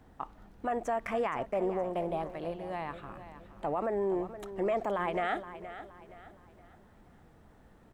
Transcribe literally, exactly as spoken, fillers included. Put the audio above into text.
มันจะขยายเป็นวงแดงๆไปเรื่อยๆอะค่ะแต่ว่ามันมันไม่อันตรายนะ